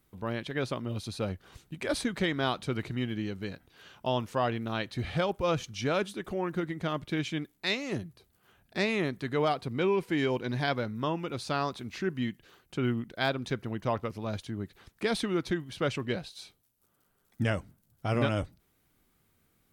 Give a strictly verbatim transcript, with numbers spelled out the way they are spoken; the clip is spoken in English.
Branch, I got something else to say. You guess who came out to the community event on Friday night to help us judge the corn cooking competition and and to go out to middle of the field and have a moment of silence and tribute to Adam Tipton we talked about the last two weeks. Guess who were the two special guests? No, I don't no. know.